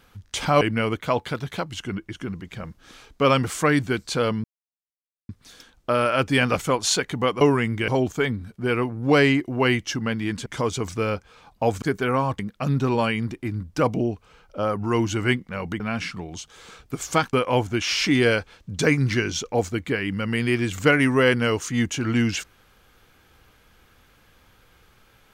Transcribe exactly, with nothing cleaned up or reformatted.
tower. Now the Calcutta Cup is going to, is going to become. But I'm afraid that um, uh, at the end I felt sick about the touring whole thing. There are way, way too many into because of the of that there are underlined in double uh, rows of ink now, big nationals. The fact that of the sheer dangers of the game. I mean, it is very rare now for you to lose